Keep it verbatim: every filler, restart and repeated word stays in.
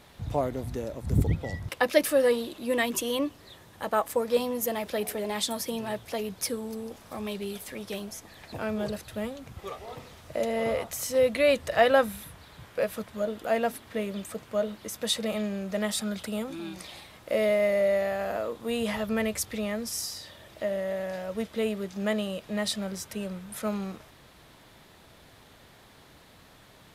part of the of the football. I played for the U nineteen, about four games, and I played for the national team. I played two or maybe three games. I'm a left wing. Uh, it's uh, great. I love uh, football. I love playing football, especially in the national team. Mm. Uh, we have many experience. Uh, we play with many national team from